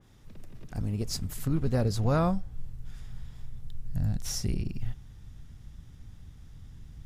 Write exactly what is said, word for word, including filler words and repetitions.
I'm going to get some food with that as well. Uh, let's see.